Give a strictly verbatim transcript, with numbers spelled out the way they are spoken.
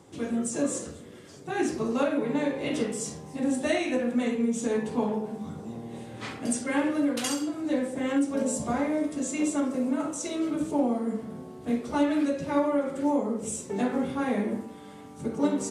When it says, those below were no edges, it is they that have made me so tall. And scrambling around them, their fans would aspire to see something not seen before, by climbing the tower of dwarves ever higher, for glimpses